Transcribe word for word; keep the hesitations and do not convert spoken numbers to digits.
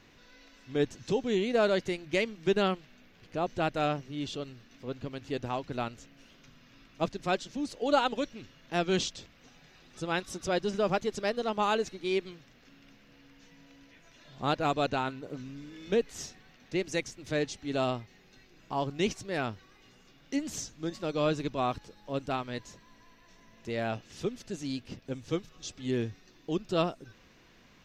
mit Tobi Rieder durch den Game-Winner. Ich glaube, da hat er, wie schon vorhin kommentiert, Haukeland auf den falschen Fuß oder am Rücken erwischt. Zum eins zu zwei. Düsseldorf hat hier zum Ende nochmal alles gegeben. Hat aber dann mit dem sechsten Feldspieler auch nichts mehr ins Münchner Gehäuse gebracht. Und damit der fünfte Sieg im fünften Spiel unter